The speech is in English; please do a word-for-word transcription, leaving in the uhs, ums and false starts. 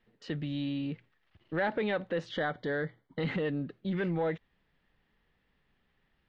to be wrapping up this chapter and even more